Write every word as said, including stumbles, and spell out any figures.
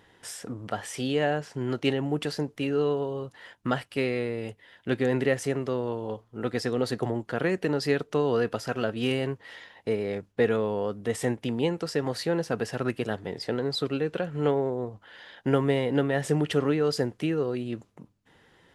s- vacías, no tienen mucho sentido más que lo que vendría siendo lo que se conoce como un carrete, ¿no es cierto? O de pasarla bien, eh, pero de sentimientos, emociones, a pesar de que las mencionan en sus letras, no, no me, no me hace mucho ruido o sentido y